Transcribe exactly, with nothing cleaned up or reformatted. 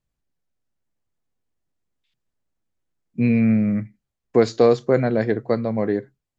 Mm, pues todos pueden elegir cuándo morir.